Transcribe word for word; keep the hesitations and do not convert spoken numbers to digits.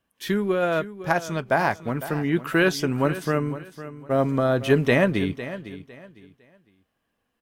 Two uh, pats on the back, one from you, Chris, and one from from uh, Jim Dandy.